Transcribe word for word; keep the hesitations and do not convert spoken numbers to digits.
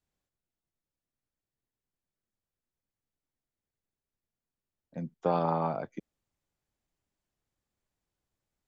انت اكيد